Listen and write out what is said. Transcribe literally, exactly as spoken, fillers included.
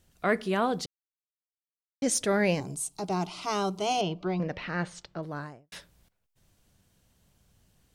archaeologists, historians about how they bring the past alive.